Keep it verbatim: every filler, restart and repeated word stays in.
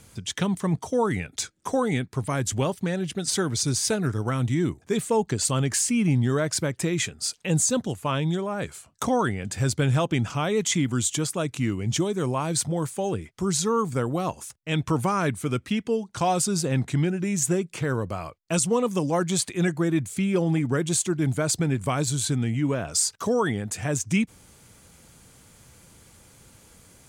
It's come from Corient. Corient provides wealth management services centered around you. They focus on exceeding your expectations and simplifying your life. Corient has been helping high achievers just like you enjoy their lives more fully, preserve their wealth, and provide for the people, causes, and communities they care about. As one of the largest integrated fee-only registered investment advisors in the U S, Corient has deep